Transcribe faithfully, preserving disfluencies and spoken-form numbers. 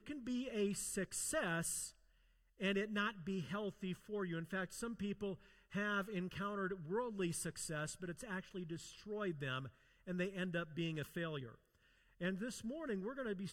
can be a success and it not be healthy for you. In fact, some people have encountered worldly success, but it's actually destroyed them, and they end up being a failure. And this morning, we're going to be